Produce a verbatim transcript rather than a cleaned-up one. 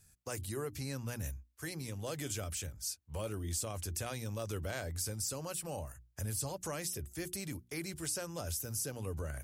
Like European linen, premium luggage options, buttery soft Italian leather bags, and so much more. And it's all priced at fifty to eighty percent less than similar brands.